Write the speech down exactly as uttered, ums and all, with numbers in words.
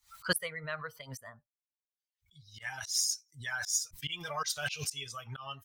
because they remember things then. Yes, yes. Being that our specialty is like non